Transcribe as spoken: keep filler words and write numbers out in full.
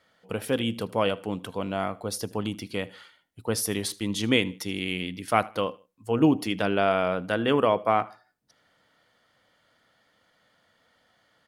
preferito. Poi appunto con queste politiche e questi respingimenti di fatto voluti dal- dall'Europa